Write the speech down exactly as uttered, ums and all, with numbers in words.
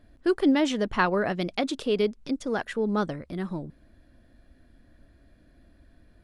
Who can measure the power of an educated, intellectual mother in a home?